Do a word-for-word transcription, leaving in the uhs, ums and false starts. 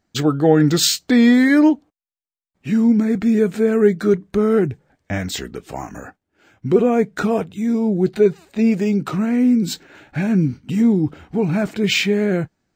we're going to steal?" "You may be a very good bird," answered the farmer, "but I caught you with the thieving cranes, and you will have to share.